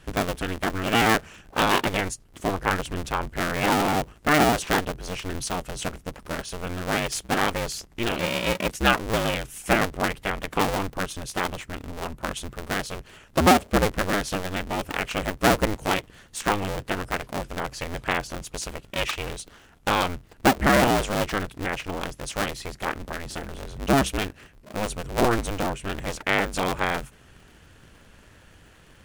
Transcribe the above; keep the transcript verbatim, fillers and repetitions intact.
the lieutenant governor there, uh, against former Congressman Tom Perriello, very much trying to position himself as sort of the progressive in the race, but obviously, you know, it, it's not really a fair breakdown to call one person establishment and one person progressive. They're both pretty progressive, and they both actually have broken quite strongly with Democratic orthodoxy in the past on specific issues. Um, but Perriello is really trying to nationalize this race. He's gotten Bernie Sanders' endorsement, Elizabeth Warren's endorsement. His ads all have